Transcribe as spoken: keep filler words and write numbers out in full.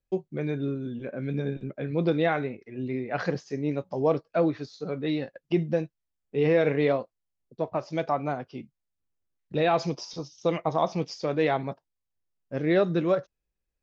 من ال من ال المدن يعني اللي آخر السنين اتطورت قوي في السعودية جدا، هي الرياض. أتوقع سمعت عنها أكيد، اللي هي عاصمة الس- عاصمة السعودية عامة. الرياض دلوقتي